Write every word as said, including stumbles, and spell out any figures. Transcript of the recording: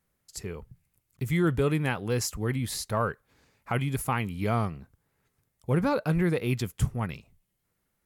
too. If you were building that list, where do you start? How do you define young? What about under the age of twenty?